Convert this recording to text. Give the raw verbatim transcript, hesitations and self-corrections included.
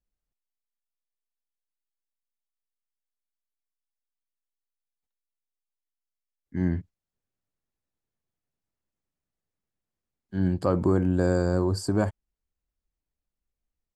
امم. امم. طيب وال... والسباحة؟